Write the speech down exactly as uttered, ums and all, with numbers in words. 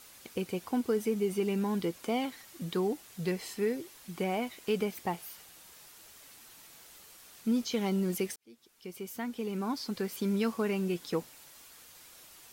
était composé des éléments de terre, d'eau, de feu, d'air et d'espace. Nichiren nous explique que ces cinq éléments sont aussi Myoho Renge Kyo.